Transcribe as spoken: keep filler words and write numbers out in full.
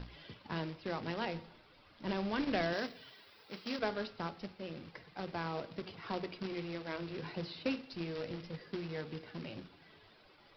um, throughout my life. And I wonder if you've ever stopped to think about the, how the community around you has shaped you into who you're becoming.